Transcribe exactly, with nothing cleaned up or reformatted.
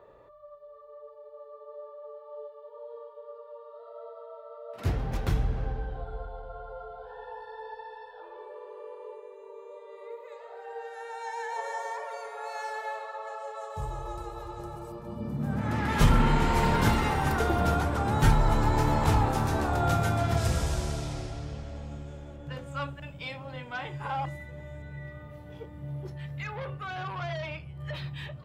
House. It will go away.